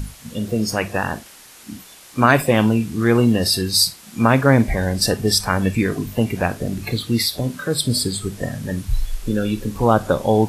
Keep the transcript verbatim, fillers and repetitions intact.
and things like that. My family really misses my grandparents at this time of year. We think about them because we spent Christmases with them. And, you know, you can pull out the old